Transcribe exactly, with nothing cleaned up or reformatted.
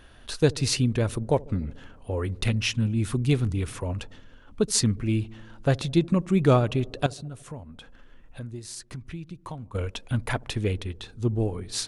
so that he seemed to have forgotten or intentionally forgiven the affront, but simply that he did not regard it as an affront, and this completely conquered and captivated the boys.